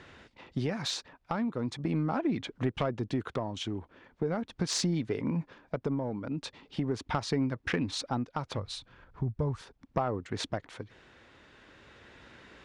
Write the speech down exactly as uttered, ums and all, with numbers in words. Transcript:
"Yes, I'm going to be married," replied the Duc d'Anjou, without perceiving, at the moment, he was passing the prince and Athos, who both bowed respectfully.